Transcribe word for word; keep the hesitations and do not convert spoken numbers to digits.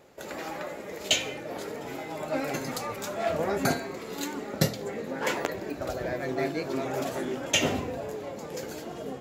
थोड़ा सा